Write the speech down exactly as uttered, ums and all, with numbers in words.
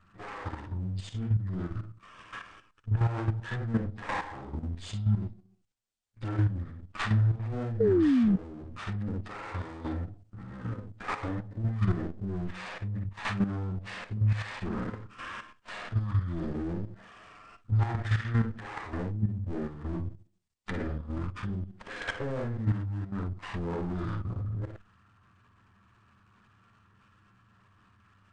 盘子内，那这个盘子在你之后的时候，这个盘它会有个出汁出水去油，那这些盘子等于就泡在那个之类的。